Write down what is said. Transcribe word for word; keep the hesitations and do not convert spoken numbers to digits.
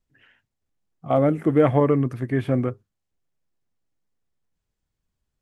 عملتوا بيها حوار النوتيفيكيشن ده؟